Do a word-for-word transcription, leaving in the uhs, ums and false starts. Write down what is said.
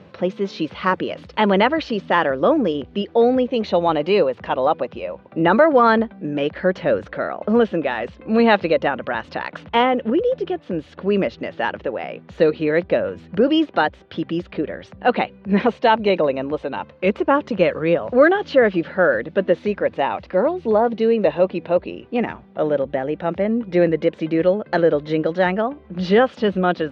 places she's happiest. And whenever she's sad or lonely, the only thing she'll want to do is cuddle up with you. Number one, make her toes curl. Listen guys, we have to get down to brass tacks. And we need to get some squeamishness out of the way. So here it goes. Boobies, butts, peepees, cooters. Okay, now stop giggling and listen up. It's about to get real. We're not sure if you've heard, but the secret's out. Girls love doing the hokey pokey. You know, a little belly pumping, doing the dipsy doodle, a little jingle jangle, just as much as